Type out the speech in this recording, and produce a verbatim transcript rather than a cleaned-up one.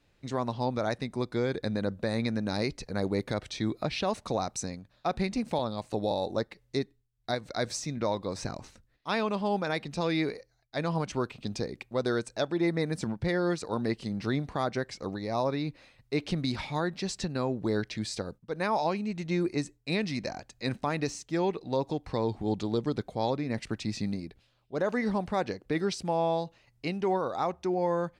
things around the home that I think look good, and then a bang in the night, and I wake up to a shelf collapsing, a painting falling off the wall. Like it, I've I've seen it all go south. I own a home, and I can tell you, I know how much work it can take. Whether it's everyday maintenance and repairs or making dream projects a reality, it can be hard just to know where to start. But now all you need to do is Angie that and find a skilled local pro who will deliver the quality and expertise you need. Whatever your home project, big or small, indoor or outdoor,